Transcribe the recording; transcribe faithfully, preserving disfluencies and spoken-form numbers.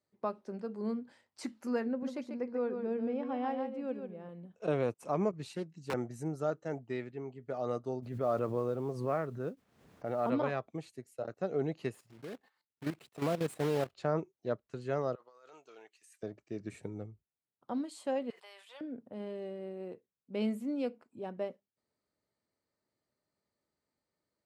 baktığımda bunun çıktılarını bu şekilde gör görmeyi hayal ediyorum yani. Evet ama bir şey diyeceğim. Bizim zaten Devrim gibi, Anadolu gibi arabalarımız vardı. Hani araba Ama yapmıştık zaten. Önü kesildi. Büyük ihtimalle senin yapacağın, yaptıracağın arabaların da önü kesilir diye düşündüm. ama şöyle Devrim eee, benzin yak yani ben